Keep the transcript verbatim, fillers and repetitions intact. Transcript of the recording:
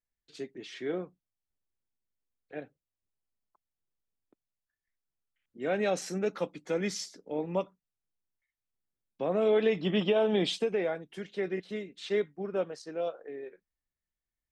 gerçekleşiyor. Evet. Yani aslında kapitalist olmak bana öyle gibi gelmiyor işte de yani Türkiye'deki şey burada mesela e,